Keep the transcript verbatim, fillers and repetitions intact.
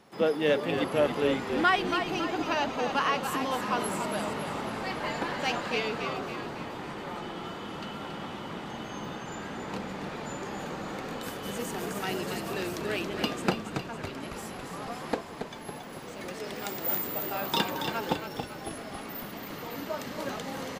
But yeah, pinky purpley. Mainly pink and purple, but add some more colours as well. Thank you. Because this one is mainly just blue and green, and it's needs the colour in this. So whereas all the other ones have got loads of different colours.